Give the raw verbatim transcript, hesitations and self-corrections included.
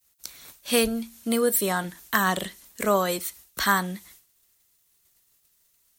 Hyn newyddion ar roedd pan